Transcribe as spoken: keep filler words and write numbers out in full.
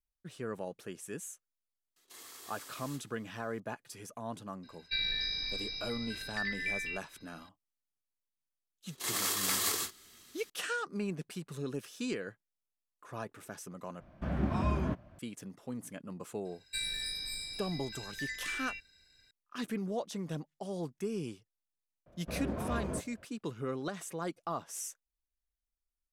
Here of all places. I've come to bring Harry back to his aunt and uncle. They're the only family he has left now. You don't mean... You can't mean the people who live here, cried Professor McGonagall, oh. feet and pointing at number four. Dumbledore, you can't... I've been watching them all day. You couldn't find two people who are less like us.